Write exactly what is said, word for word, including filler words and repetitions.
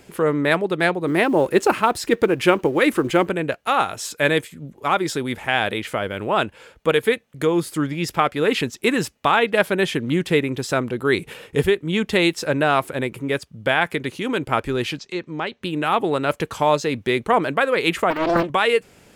from mammal to mammal to mammal, it's a hop, skip, and a jump away from jumping into us. And if obviously we've had H five N one, but if it goes through these populations, it is by definition mutating to some degree. If it mutates enough and it can get back into human populations, it might be novel enough to cause a big problem. And by the way, H five N one by it